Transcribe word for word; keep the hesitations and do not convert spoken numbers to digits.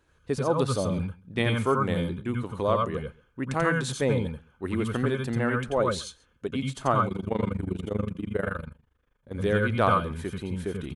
His eldest son, Dan Ferdinand, Duke of Calabria, retired to Spain, where he was permitted to marry twice, but each time with a woman who was known to be barren, and there he died in fifteen fifty.